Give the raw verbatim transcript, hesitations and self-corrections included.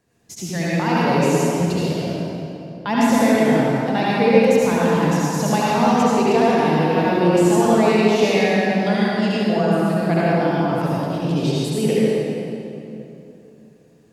to hearing my voice in particular. I'm Sarah Brown, and I created this podcast so my colleagues at Big Government would have a way to celebrate, share, and learn even more from incredible nonprofit communications leaders.